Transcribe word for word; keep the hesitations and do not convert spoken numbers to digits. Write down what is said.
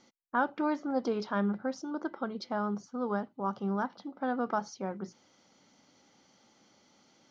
Outdoors in the daytime, a person with a ponytail and silhouette walking left in front of a bus yard with